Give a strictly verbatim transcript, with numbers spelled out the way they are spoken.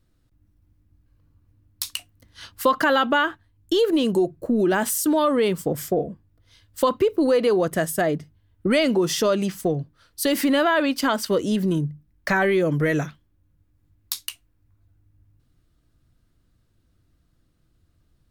For Calabar, evening go cool as small rain for fall. For people wey dey waterside, rain go surely fall. So if you never reach house for evening, carry umbrella.